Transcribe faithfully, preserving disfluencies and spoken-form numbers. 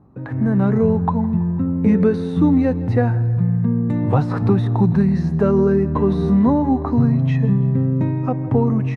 Ненароком і без сум'яття вас хтось кудись далеко знову кличе, а поруч